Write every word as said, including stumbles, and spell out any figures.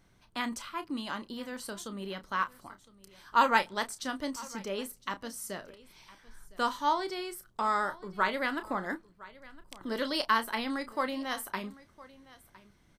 and tag me on either social media platform. All right, let's jump into today's episode. The holidays are right around the corner. Literally, as I am recording this, I'm